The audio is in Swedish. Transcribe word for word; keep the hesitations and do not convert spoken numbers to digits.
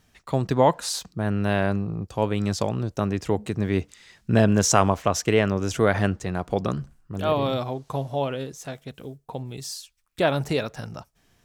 kom tillbaks, men eh, tar vi ingen sån, utan det är tråkigt när vi nämner samma flaskor igen, och det tror jag har hänt i den här podden. Men ja, det... har, har det säkert och kommer garanterat hända.